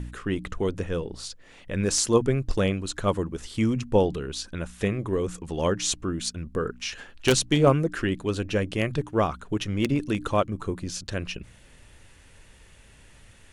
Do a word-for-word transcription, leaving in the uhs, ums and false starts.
creek toward the hills, and this sloping plain was covered with huge boulders and a thin growth of large spruce and birch. Just beyond the creek was a gigantic rock which immediately caught Mukoki's attention.